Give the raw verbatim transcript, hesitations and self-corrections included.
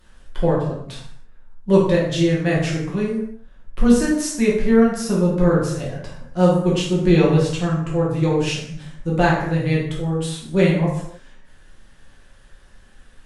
Portland, looked at geometrically, presents the appearance of a bird's head, of which the bill is turned toward the ocean, the back of the head towards Weymouth,